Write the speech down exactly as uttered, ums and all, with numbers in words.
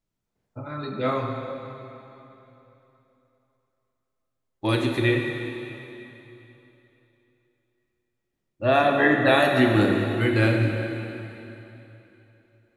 Ah, legal. Pode crer. Ah, verdade, mano. Verdade.